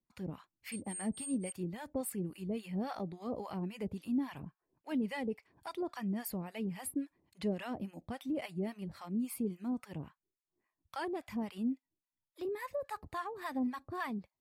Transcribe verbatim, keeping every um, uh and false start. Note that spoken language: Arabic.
ممطرة في الأماكن التي لا تصل إليها أضواء أعمدة الإنارة، ولذلك أطلق الناس عليها اسم جرائم قتل أيام الخميس الماطرة. قالت هارين: لماذا تقطع هذا المقال؟